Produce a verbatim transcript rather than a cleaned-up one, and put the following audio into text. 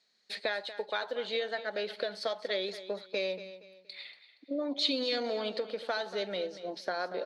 ficar, tipo, quatro dias, acabei ficando só três, porque não tinha muito o que fazer mesmo, sabe?